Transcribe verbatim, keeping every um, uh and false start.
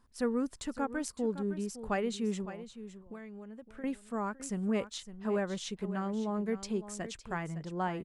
So Ruth took so up Ruth her school duties school quite, as usual, quite as usual, wearing one of the pretty frocks in which, however, she could no longer take such pride and delight.